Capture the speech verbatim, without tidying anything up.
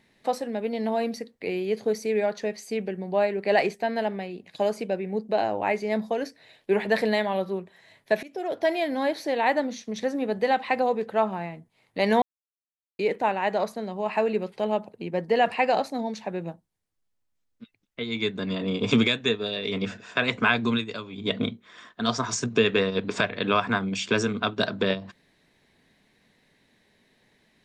فاصل ما بين إن هو يمسك يدخل السرير ويقعد شوية في السرير بالموبايل وكده، لأ يستنى لمّا ي خلاص يبقى بيموت بقى وعايز ينام خالص، ويروح داخل نايم على طول. ففي طرق تانية إن هو يفصل العادة مش مش لازم يبدّلها بحاجة هو بيكرهها يعني، لإن هو يقطع العادة أصلًا لو هو حاول يبطّلها ب يبدّلها بحاجة أصلًا هو مش حاببها. حقيقي جدًا يعني بجد ب يعني ف فرقت معايا الجملة دي أوي، يعني أنا أصلًا حسيت ب ب بفرق، اللي هو إحنا مش لازم أبدأ ب